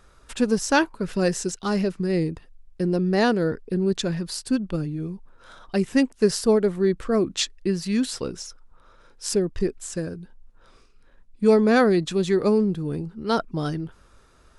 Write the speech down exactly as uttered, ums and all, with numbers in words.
To the sacrifices I have made and the manner in which I have stood by you, I think this sort of reproach is useless, Sir Pitt said. Your marriage was your own doing, not mine.